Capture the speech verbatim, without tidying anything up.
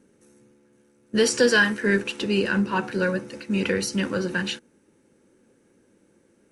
This design proved to be unpopular with the commuters and it was eventually